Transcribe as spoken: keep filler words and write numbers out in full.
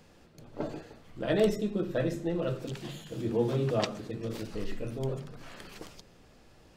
मैंने इसकी कोई फहरिस्त नहीं मुरतब की, कभी हो गई तो आपके खिदमत में पेश कर दूंगा।